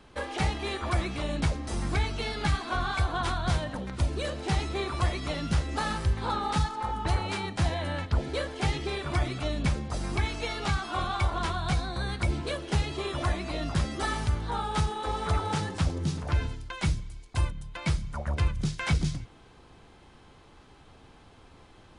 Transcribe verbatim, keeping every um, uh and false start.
Can't keep breaking, breaking my heart. You can't keep breaking my heart, baby. You can't keep breaking, breaking my heart. You can't keep breaking my heart.